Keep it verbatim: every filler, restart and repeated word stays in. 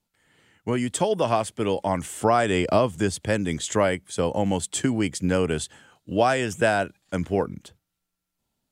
Well, you told the hospital on Friday of this pending strike, so almost two weeks' notice. Why is that important?